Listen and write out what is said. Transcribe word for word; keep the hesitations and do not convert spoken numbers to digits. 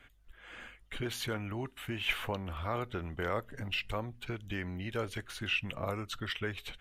Christian Ludwig von Hardenberg entstammte dem niedersächsischen Adelsgeschlecht